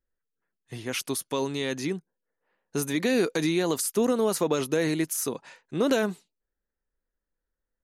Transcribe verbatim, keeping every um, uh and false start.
Я что, спал не один? Сдвигаю одеяло в сторону, освобождая лицо. Ну да.